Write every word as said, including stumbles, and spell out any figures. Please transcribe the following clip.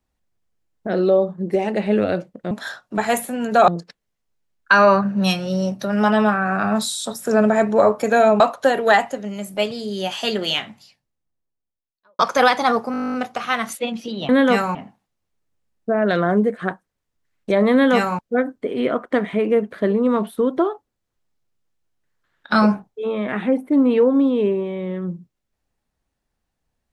الله، دي حاجة حلوة أوي. اه. بحس ان ده اه. اه يعني طول ما انا مع الشخص اللي انا بحبه او كده اكتر وقت بالنسبه لي حلو يعني، اكتر وقت انا بكون مرتاحه نفسيا فيه يعني. انا لو اه. فعلا عندك حق. يعني انا لو اه. فكرت ايه اكتر حاجة بتخليني مبسوطة، اه. إيه، احس ان يومي